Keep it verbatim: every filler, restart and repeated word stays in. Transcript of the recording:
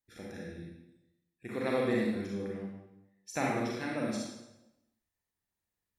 i fratelli. Ricordava bene quel giorno. Stavano giocando a nascondere.